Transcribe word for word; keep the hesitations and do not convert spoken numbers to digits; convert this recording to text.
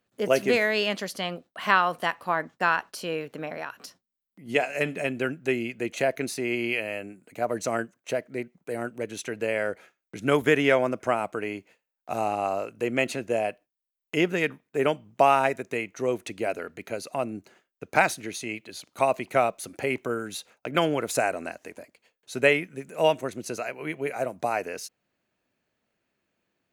it's like very if, interesting how that card got to the Marriott. Yeah, and and they they they check and see, and the Calverts aren't check they they aren't registered there. There's no video on the property. Uh, they mentioned that if they had, they don't buy that they drove together, because on the passenger seat is some coffee cups, some papers. Like no one would have sat on that, they think. So they, the law enforcement says, I we, we, I don't buy this.